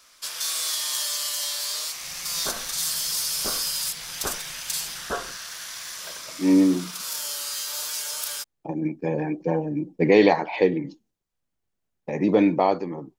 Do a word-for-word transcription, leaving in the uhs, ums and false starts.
مم. يعني انت انت انت جاي لي على الحلم. تقريبا بعد ما